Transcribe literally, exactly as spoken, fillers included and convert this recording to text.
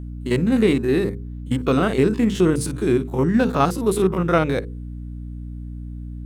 என்னங்க இது, இப்பெல்லாம் ஹெல்த் இன்சூரன்ஸுக்கு கொள்ள காசு வசூல் பண்றாங்க.